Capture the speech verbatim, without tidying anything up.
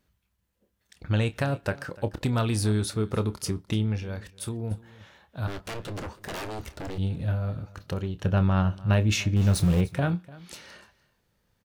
mlieka, tak optimalizujú svoju produkciu tým, že chcú tento druh krávy, ktorý, ktorý teda má najvyšší výnos mlieka,